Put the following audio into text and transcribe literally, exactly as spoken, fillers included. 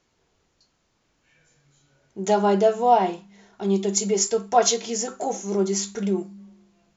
давай давай а не то тебе сто пачек языков вроде сплю